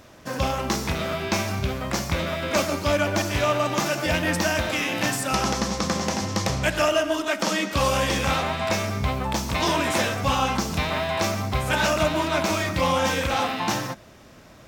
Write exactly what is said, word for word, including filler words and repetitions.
Rotukoira piti olla, mutta et jänistää kiinni saa. Et ole muuta kuin koira, luuliset vaan. Et ole muuta kuin koira.